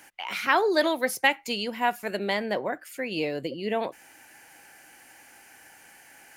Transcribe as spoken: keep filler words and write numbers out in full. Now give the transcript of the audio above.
How little respect do you have for the men that work for you that you don't